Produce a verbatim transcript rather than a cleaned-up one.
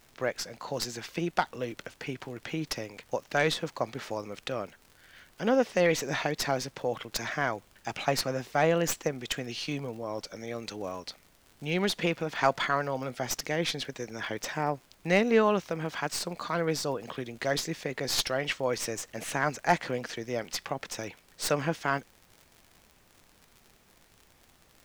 bricks and causes a feedback loop of people repeating what those who have gone before them have done. Another theory is that the hotel is a portal to hell, a place where the veil is thin between the human world and the underworld. Numerous people have held paranormal investigations within the hotel. Nearly all of them have had some kind of result, including ghostly figures, strange voices, and sounds echoing through the empty property. Some have found